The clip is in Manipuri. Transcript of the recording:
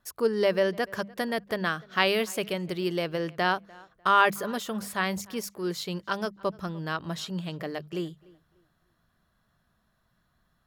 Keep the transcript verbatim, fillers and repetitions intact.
ꯁ꯭ꯀꯨꯜ ꯂꯦꯚꯦꯜꯗ ꯈꯛꯇ ꯅꯠꯇꯅ ꯍꯥꯏꯌꯔ ꯁꯦꯀꯦꯟꯗꯔꯤ ꯂꯦꯚꯦꯜꯗ ꯑꯥꯔꯠꯁ ꯑꯃꯁꯨꯡ ꯁꯥꯏꯟꯁꯀꯤ ꯁ꯭ꯀꯨꯜꯁꯤꯡ ꯑꯉꯛꯄ ꯐꯪꯅ ꯃꯁꯤꯡ ꯍꯦꯟꯒꯠꯂꯛꯂꯤ꯫